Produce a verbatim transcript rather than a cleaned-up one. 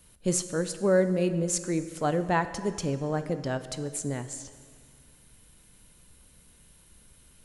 His first word made Miss Greeb flutter back to the table like a dove to its nest.